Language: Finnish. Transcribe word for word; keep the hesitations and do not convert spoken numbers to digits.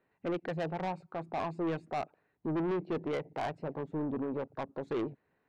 Eli sieltä raskaasta asiasta niin nyt jo tietää, että sieltä on syntynyt jotain tosi